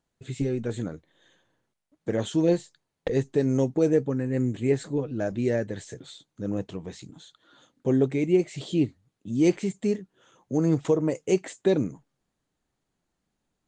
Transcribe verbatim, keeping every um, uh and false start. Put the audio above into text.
déficit habitacional, pero a su vez, este no puede poner en riesgo la vida de terceros, de nuestros vecinos, por lo que debería exigir y existir un informe externo